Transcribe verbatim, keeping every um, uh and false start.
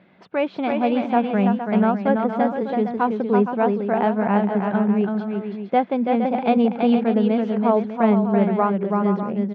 Desperation and heavy suffering, and also the sense that she was possibly thrust forever out of his own reach, deafened him to any plea for the miscalled friend who had wrought this misery.